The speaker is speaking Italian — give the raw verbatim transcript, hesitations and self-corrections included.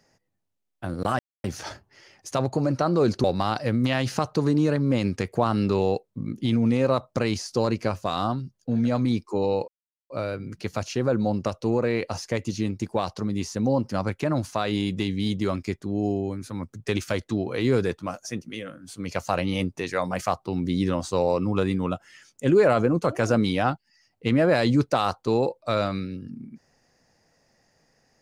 Live. Stavo commentando il tuo, ma eh, mi hai fatto venire in mente quando in un'era preistorica fa un mio amico eh, che faceva il montatore a Sky T G ventiquattro mi disse: Monti, ma perché non fai dei video anche tu, insomma te li fai tu? E io ho detto: ma senti, io non so mica fare niente, cioè, ho mai fatto un video, non so nulla di nulla. E lui era venuto a casa mia e mi aveva aiutato um,